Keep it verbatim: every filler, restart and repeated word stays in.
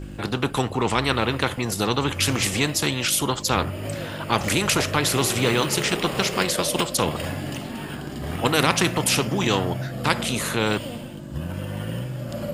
gdyby konkurowania na rynkach międzynarodowych czymś więcej niż surowcami. A większość państw rozwijających się to też państwa surowcowe. One raczej potrzebują takich